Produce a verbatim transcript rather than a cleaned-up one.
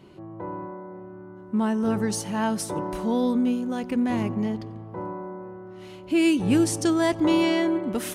My lover's house would pull me like a magnet. He used to let me in before